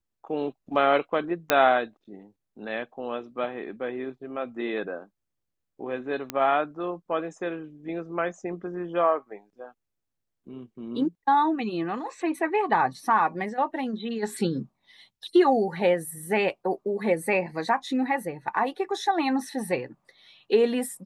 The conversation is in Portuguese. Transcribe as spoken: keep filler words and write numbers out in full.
com maior qualidade, né, com as barri- barris de madeira. O reservado podem ser vinhos mais simples e jovens, né? Uhum. Então, menino, eu não sei se é verdade, sabe? Mas eu aprendi assim que o, reser- o o reserva já tinha o reserva. Aí o que que os chilenos fizeram? Eles